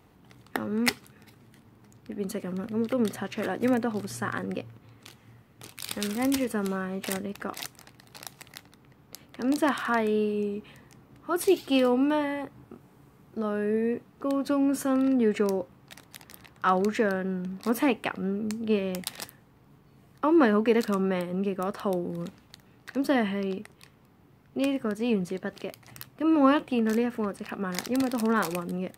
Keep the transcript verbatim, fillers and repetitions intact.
咁呢邊就咁啦，咁我都唔拆出嚟啦，因為都好散嘅。咁跟住就買咗呢個，咁就係好似叫咩女高中生要做偶像，好似係咁嘅。我唔係好記得佢個名嘅嗰套，咁就係呢個支原子筆嘅。咁我一見到呢一款我即刻買啦，因為都好難揾嘅。